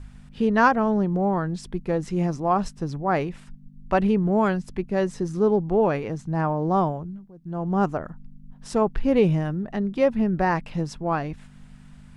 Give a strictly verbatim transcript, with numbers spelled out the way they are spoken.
He not only mourns because he has lost his wife, but he mourns because his little boy is now alone with no mother. So pity him and give him back his wife.